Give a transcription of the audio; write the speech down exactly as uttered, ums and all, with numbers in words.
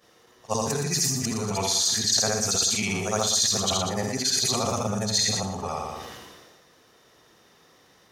El tret distintiu entre els cristians d'espín i els sistemes hermenèutics és la dependència temporal.